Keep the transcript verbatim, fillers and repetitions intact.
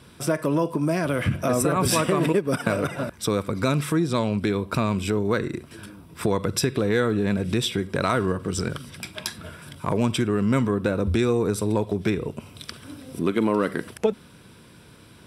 It's like a local matter. Uh, it sounds like a local matter. So if a gun-free zone bill comes your way for a particular area in a district that I represent, I want you to remember that a bill is a local bill. Look at my record. But